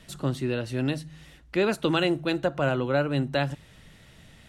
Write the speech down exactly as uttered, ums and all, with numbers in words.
Consideraciones que debes tomar en cuenta para lograr ventaja.